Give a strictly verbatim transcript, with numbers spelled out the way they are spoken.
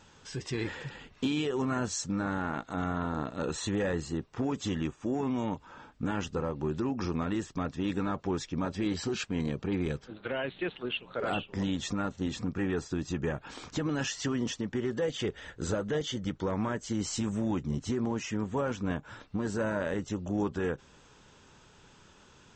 И у нас на а, связи по телефону наш дорогой друг, журналист Матвей Гонопольский. Матвей, слышишь меня? Привет. Здрасте, слышу, хорошо. Отлично, отлично, приветствую тебя. Тема нашей сегодняшней передачи – задачи дипломатии сегодня. Тема очень важная. Мы за эти годы